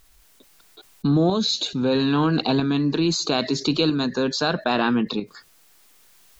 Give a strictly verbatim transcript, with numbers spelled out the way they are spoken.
Most well-known elementary statistical methods are parametric.